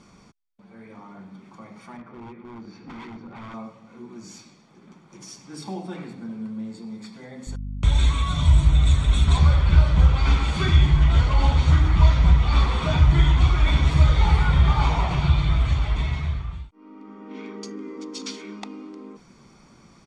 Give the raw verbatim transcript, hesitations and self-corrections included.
Very honored, quite frankly. It was, it was, uh, it was it's, this whole thing has been an amazing experience.